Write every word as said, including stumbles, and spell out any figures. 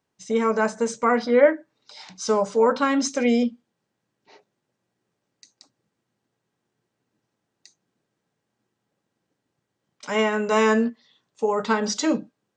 See how that's this part here? So four times three and then four times two.